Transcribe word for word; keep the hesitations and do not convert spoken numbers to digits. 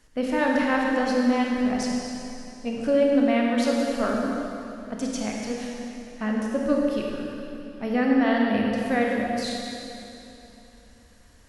They found half a dozen men present, including the members of the firm, a detective, and the bookkeeper, a young man named Fredericks.